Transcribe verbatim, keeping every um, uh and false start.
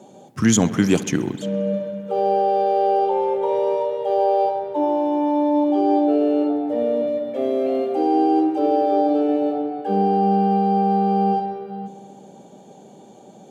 plus en plus virtuose.